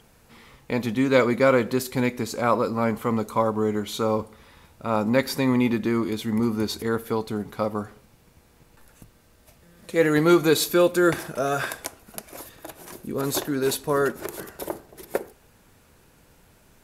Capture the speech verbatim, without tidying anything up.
And to do that, we got to disconnect this outlet line from the carburetor. So uh, next thing we need to do is remove this air filter and cover. Okay, to remove this filter, uh, you unscrew this part.